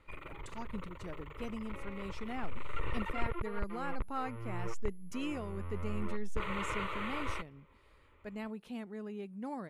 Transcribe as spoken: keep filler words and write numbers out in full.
talking to each other, getting information out. In fact, there are a lot of podcasts that deal with the dangers of misinformation, but now we can't really ignore it.